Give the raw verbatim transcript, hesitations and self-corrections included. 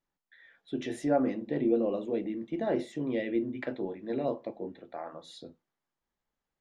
Successivamente rivelò la sua identità e si unì ai Vendicatori nella lotta contro Thanos.